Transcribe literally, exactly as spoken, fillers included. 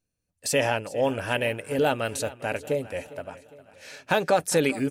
Sehän on hänen elämänsä tärkein tehtävä. Hän katseli